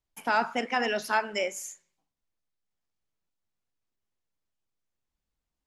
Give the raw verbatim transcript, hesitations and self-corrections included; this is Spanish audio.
Estaba cerca de los Andes.